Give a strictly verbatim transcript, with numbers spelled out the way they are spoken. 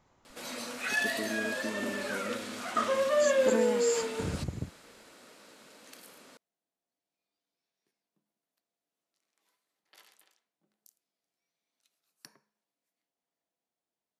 Стресс.